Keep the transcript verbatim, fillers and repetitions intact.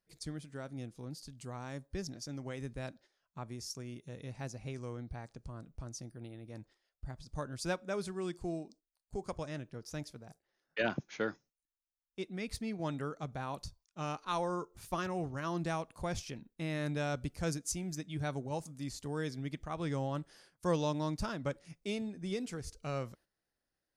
consumers are driving influence to drive business, and the way that that obviously it has a halo impact upon upon Synchrony, and again, perhaps the partner. So that that was a really cool cool couple of anecdotes. Thanks for that. Yeah, sure. It makes me wonder about uh, our final round out question, and uh, because it seems that you have a wealth of these stories, and we could probably go on for a long, long time. But in the interest of